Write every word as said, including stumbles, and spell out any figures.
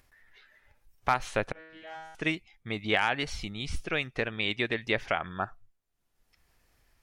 Passa tra i pilastri mediale, sinistro e intermedio del diaframma.